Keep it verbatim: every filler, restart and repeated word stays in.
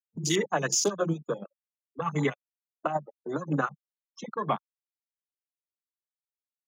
Dédié à la sœur de l'auteur, Maria Pavlovna Tchekhova.